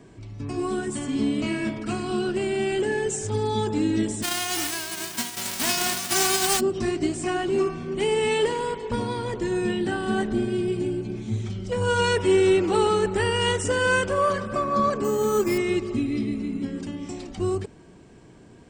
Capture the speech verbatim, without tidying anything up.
Voici le corps et le sang du Seigneur, la coupe du salut et le pain de la vie. Dieu qui m'ôtait ce doute en nourriture.